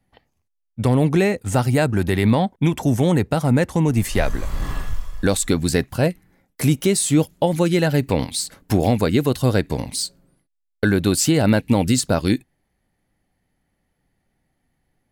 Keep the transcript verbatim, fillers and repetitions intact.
Dans l'onglet « Variables d'éléments », nous trouvons les paramètres modifiables. Lorsque vous êtes prêt, cliquez sur « Envoyer la réponse » pour envoyer votre réponse. Le dossier a maintenant disparu